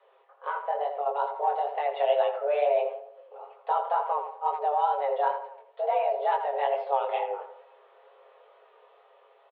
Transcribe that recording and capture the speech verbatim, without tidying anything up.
After this for about a quarter century, like really well, top top of, of the world, and just today is just a very strong game.